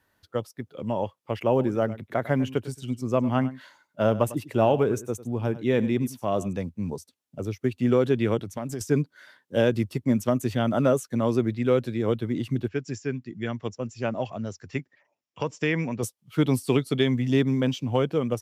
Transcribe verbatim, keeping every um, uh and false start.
Ich glaube, es gibt immer auch ein paar Schlaue, die sagen, es gibt gar keinen statistischen Zusammenhang. Äh, was ich glaube, ist, dass du halt eher in Lebensphasen denken musst. Also sprich, die Leute, die heute zwanzig sind, äh, die ticken in zwanzig Jahren anders, genauso wie die Leute, die heute wie ich Mitte vierzig sind, die, wir haben vor zwanzig Jahren auch anders getickt. Trotzdem, und das führt uns zurück zu dem, wie leben Menschen heute und was